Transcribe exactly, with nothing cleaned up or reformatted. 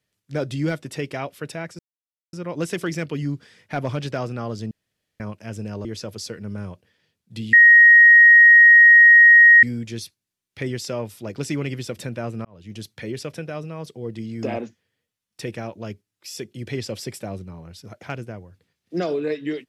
Now, do you have to take out for taxes at all? Let's say, for example, you have one hundred thousand dollars in your account as an L L C, yourself a certain amount. Do you, you just pay yourself, like, let's say you want to give yourself ten thousand dollars. You just pay yourself ten thousand dollars, or do you that is, take out, like, six, you pay yourself six thousand dollars? How does that work? No, that you're